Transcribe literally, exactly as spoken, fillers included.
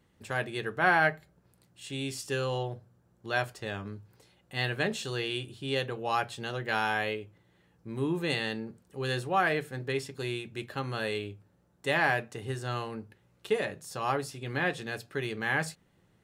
tried to get her back, she still left him. And eventually he had to watch another guy move in with his wife and basically become a dad to his own kids. So obviously you can imagine that's pretty emasculating.